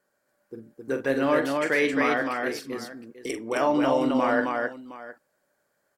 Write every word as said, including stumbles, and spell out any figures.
The, the, the Bernard trademark, trademark is, is a well-known mark. mark.